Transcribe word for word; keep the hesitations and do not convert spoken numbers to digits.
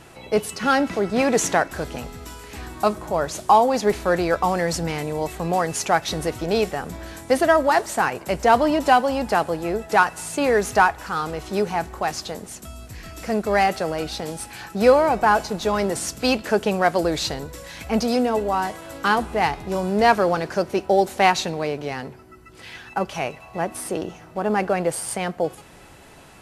It's time for you to start cooking. Of course, always refer to your owner's manual for more instructions if you need them. Visit our website at w w w dot sears dot com if you have questions. Congratulations, you're about to join the speed cooking revolution. And do you know what? I'll bet you'll never want to cook the old-fashioned way again. Okay, let's see. What am I going to sample